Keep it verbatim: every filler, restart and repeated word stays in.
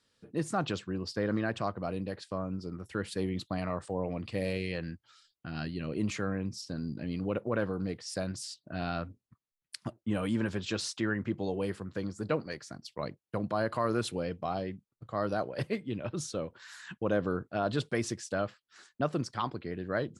it's not just real estate. I mean, I talk about index funds and the thrift savings plan, our four oh one k, and, uh, you know, insurance, and I mean, what, whatever makes sense, uh, you know, even if it's just steering people away from things that don't make sense, like don't buy a car this way, buy a car that way, you know, so whatever, uh, just basic stuff. Nothing's complicated, right?